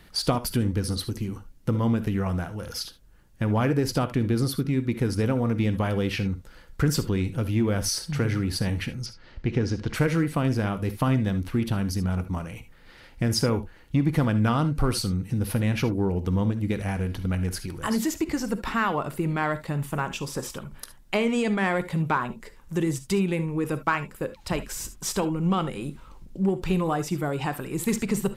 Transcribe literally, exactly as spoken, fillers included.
stops doing business with you the moment that you're on that list. And why do they stop doing business with you? Because they don't want to be in violation, principally, of U S Mm-hmm. Treasury sanctions. Because if the Treasury finds out, they fine them three times the amount of money. And so you become a non-person in the financial world the moment you get added to the Magnitsky list. And is this because of the power of the American financial system? Any American bank that is dealing with a bank that takes stolen money will penalize you very heavily. Is this because of the